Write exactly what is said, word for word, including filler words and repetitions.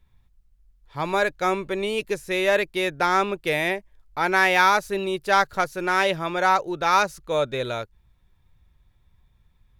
हमर कम्पनीक शेयर के दामकेँ अनायास नीचाँ खसनाय हमरा उदास कऽ देलक।